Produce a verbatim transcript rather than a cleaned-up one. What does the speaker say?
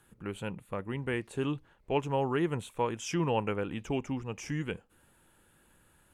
blev sendt fra Green Bay til Baltimore Ravens for et syvende rundevalg i to tusind og tyve.